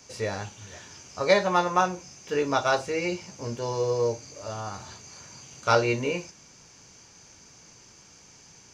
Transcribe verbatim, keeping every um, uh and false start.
ya. Oke teman-teman, terima kasih untuk uh, kali ini.